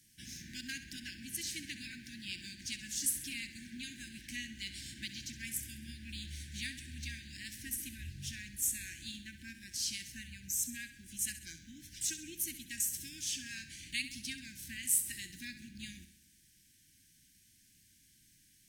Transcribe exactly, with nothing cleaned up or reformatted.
Ponadto na ulicy Świętego Antoniego, gdzie we wszystkie grudniowe weekendy będziecie Państwo mogli wziąć udział w festiwalu Grzańca i napawać się ferią smaków i zapachów. Przy ulicy Wita Stwosza Ręki Dzieła Fest dwa grudniowe.